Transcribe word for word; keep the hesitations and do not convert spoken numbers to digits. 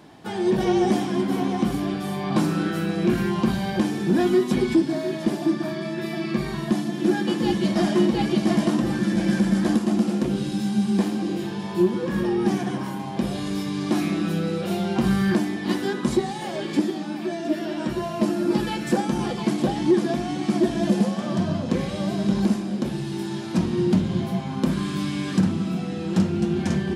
Let me take you there, take you there. Let me take you there, take you there.